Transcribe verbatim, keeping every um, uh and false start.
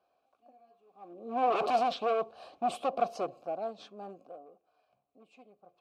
Ну, это зашло не стопроцентно. Раньше мы ничего не пропускали.